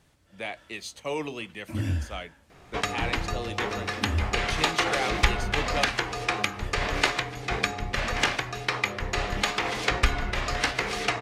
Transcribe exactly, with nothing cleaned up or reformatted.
that is totally different inside. The padding's totally different. The chin strap is hooked up.